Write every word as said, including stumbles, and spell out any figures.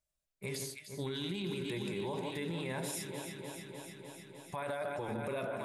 es un límite que vos tenías para comprar